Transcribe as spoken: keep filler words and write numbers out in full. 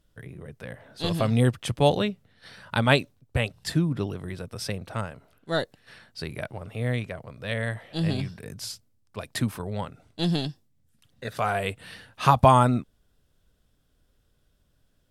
right there. So mm-hmm. if I'm near Chipotle, I might bank two deliveries at the same time. Right. So you got one here, you got one there, mm-hmm. and you, it's like two for one. Mm-hmm. If I hop on